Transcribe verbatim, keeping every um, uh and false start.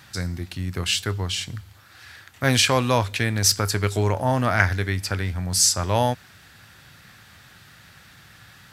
زندگی داشته باشیم و انشاءالله که نسبت به قرآن و اهل بیت علیهم السلام